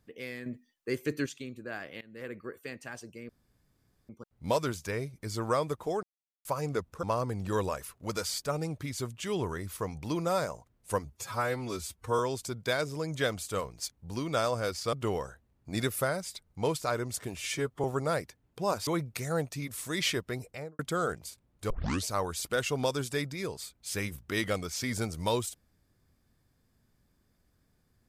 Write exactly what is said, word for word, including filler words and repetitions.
and they fit their scheme to that, and they had a great, fantastic game. Mother's Day is around the corner. Find the per- mom in your life with a stunning piece of jewelry from Blue Nile. From timeless pearls to dazzling gemstones, Blue Nile has some door. Need it fast? Most items can ship overnight. Plus, enjoy guaranteed free shipping and returns. Don't miss our special Mother's Day deals. Save big on the season's most